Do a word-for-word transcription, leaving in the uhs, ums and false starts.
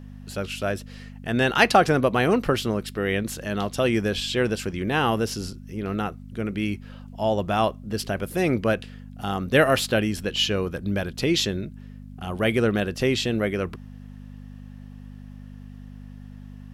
this exercise. And then I talked to them about my own personal experience, and I'll tell you this, share this with you now. This is, you know, not going to be all about this type of thing, but um, there are studies that show that meditation, uh, regular meditation, regular